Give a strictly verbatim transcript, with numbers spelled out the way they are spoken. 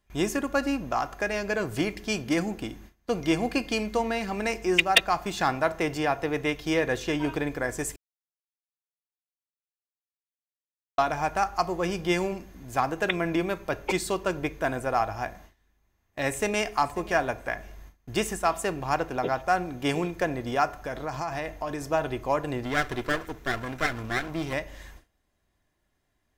ये से रूपा जी बात करें अगर वीट की, गेहूं की, तो गेहूं की कीमतों में हमने इस बार काफी शानदार तेजी आते हुए देखी है। रशिया यूक्रेन क्राइसिस आ रहा था, अब वही गेहूं ज्यादातर मंडियों में पच्चीस सौ तक बिकता नजर आ रहा है। ऐसे में आपको क्या लगता है, जिस हिसाब से भारत लगातार गेहूं का निर्यात कर रहा है और इस बार रिकॉर्ड निर्यात, रिकॉर्ड उत्पादन का अनुमान भी है,